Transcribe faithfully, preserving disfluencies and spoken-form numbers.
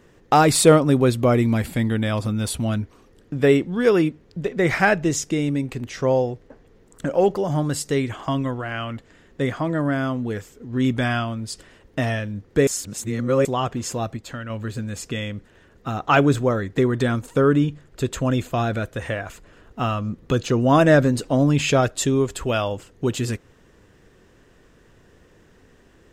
I certainly was biting my fingernails on this one. They really, they, they had this game in control. And Oklahoma State hung around. They hung around with rebounds and really sloppy, sloppy turnovers in this game. Uh, I was worried. They were down thirty to twenty-five at the half. Um, but Jawan Evans only shot two of twelve, which is a